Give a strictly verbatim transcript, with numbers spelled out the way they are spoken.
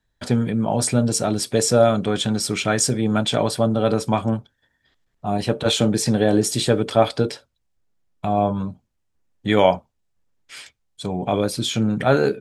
Im, im Ausland ist alles besser und Deutschland ist so scheiße, wie manche Auswanderer das machen. Äh, ich habe das schon ein bisschen realistischer betrachtet. Ähm, ja, so, aber es ist schon, also